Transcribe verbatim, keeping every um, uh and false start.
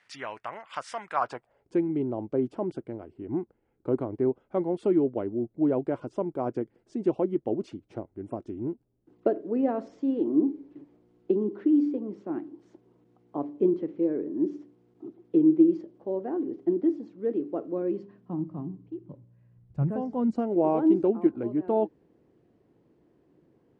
自由等核心價值正面臨被侵蝕嘅危險。佢強調，香港需要維護固有嘅核心價值，先至可以保持長遠發展。But we are seeing increasing signs of interference in these core values, and this is really what worries Hong Kong people. 陳方安生話：見到越嚟越多